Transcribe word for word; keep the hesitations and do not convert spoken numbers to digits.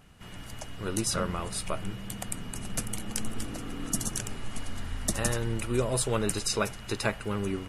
release our mouse button. And we also want to detect, detect when we